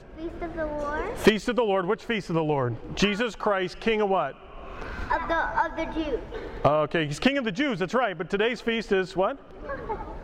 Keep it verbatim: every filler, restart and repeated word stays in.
Feast of the Lord. Feast of the Lord. Which feast of the Lord? Jesus Christ, King of what? Of the of the Jews. Okay, he's King of the Jews. That's right. But today's feast is what?